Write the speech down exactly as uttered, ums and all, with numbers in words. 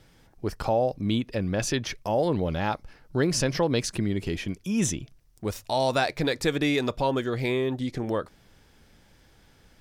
With call, meet, and message all in one app, RingCentral makes communication easy. With all that connectivity in the palm of your hand, you can work